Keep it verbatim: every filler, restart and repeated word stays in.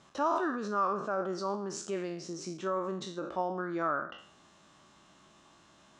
Telford was not without his own misgivings as he drove into the Palmer yard.